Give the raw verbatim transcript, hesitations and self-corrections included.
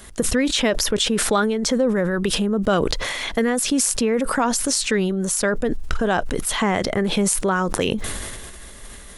The three chips which he flung into the river became a boat, and as he steered across the stream, the serpent put up its head and hissed loudly.